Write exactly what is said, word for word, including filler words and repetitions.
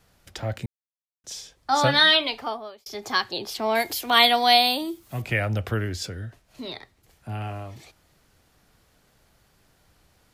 Talking Oh, Some... and I'm the co-host of Talking Shorts, by the way. Okay, I'm the producer. Yeah. Um...